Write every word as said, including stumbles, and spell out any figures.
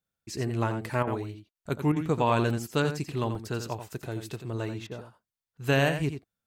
in Langkawi, a group of islands thirty kilometres off the coast of Malaysia. There he